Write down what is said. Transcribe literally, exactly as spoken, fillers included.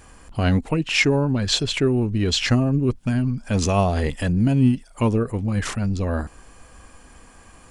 I am quite sure my sister will be as charmed with them as I and many other of my friends are.